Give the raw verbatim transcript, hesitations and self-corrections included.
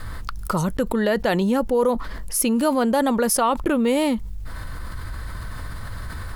காட்டுக்குள்ள தனியா போறோம், சிங்கம் வந்தா நம்மள சாப்பிட்டுருமே.